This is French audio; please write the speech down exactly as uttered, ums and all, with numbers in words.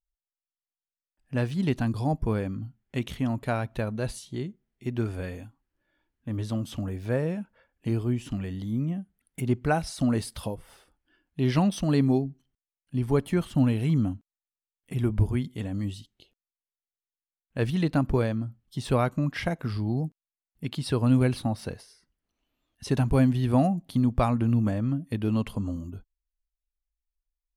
La ville est un grand poème, écrit en caractères d'acier et de verre. Les maisons sont les vers, les rues sont les lignes, et les places sont les strophes. Les gens sont les mots, les voitures sont les rimes, et le bruit est la musique. La ville est un poème qui se raconte chaque jour et qui se renouvelle sans cesse. C'est un poème vivant qui nous parle de nous-mêmes et de notre monde.